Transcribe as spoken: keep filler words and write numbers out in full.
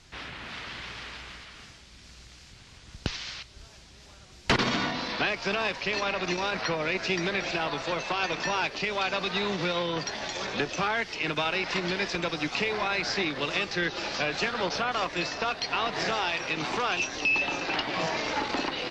Back tonight, K Y W Encore, eighteen minutes now before five o'clock. K Y W will depart in about eighteen minutes, and W K Y C will enter. Uh, General Sarnoff is stuck outside in front.